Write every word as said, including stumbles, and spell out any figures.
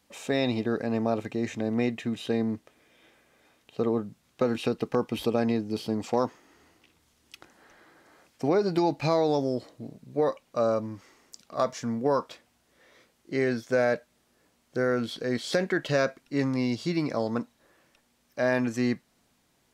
fan heater and a modification I made to same so that it would better set the purpose that I needed this thing for. The way the dual power level wor um, option worked is that there's a center tap in the heating element, and the